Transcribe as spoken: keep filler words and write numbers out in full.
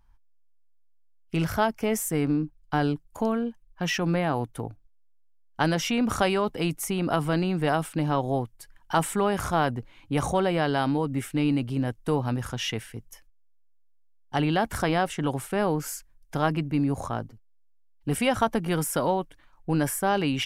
הלכה קסם על כל השומע אותו. אנשים, חיות, עצים, אבנים ואף נהרות, אף לא אחד יכול היה לעמוד בפני נגינתו המחשפת. עלילת חייו של אורפאוס טרגית במיוחד. לפי אחת הגרסאות הוא נסע לאשתו